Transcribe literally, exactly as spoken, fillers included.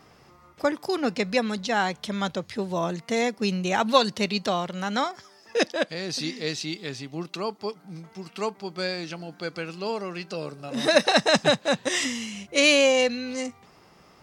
Qualcuno che abbiamo già chiamato più volte, quindi a volte ritornano. Eh sì, eh sì, eh sì, purtroppo, purtroppo per, diciamo, per, per loro ritornano. E